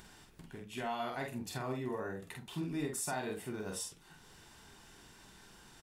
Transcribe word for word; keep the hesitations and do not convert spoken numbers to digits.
Good job. I can tell you are completely excited for this.